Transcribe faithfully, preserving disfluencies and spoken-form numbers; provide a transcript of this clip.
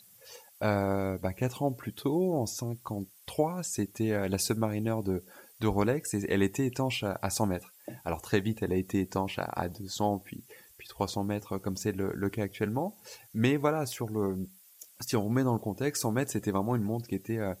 Euh, bah, quatre ans plus tôt, en cinquante-trois, c'était euh, la Submariner de, de Rolex et elle était étanche à, à cent mètres. Alors très vite, elle a été étanche à, à deux cents, puis, puis trois cents mètres, comme c'est le, le cas actuellement. Mais voilà, sur le, si on remet dans le contexte, cent mètres, c'était vraiment une montre qui était... Euh,